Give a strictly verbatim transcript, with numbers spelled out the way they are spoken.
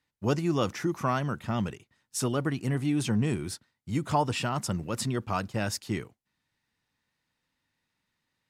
Whether you love true crime or comedy, celebrity interviews or news, you call the shots on what's in your podcast queue.